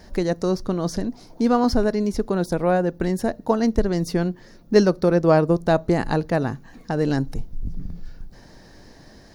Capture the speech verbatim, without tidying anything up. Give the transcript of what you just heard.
que ya todos conocen, y vamos a dar inicio con nuestra rueda de prensa con la intervención del doctor Eduardo Tapia Alcalá. Adelante.